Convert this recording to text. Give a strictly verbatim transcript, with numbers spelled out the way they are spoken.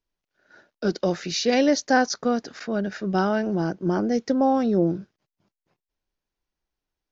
It offisjele startskot foar de ferbouwing waard moandeitemôre jûn.